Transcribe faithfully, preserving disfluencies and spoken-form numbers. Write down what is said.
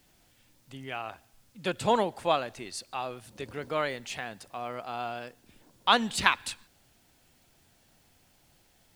The, uh, the tonal qualities of the Gregorian chant are uh, untapped.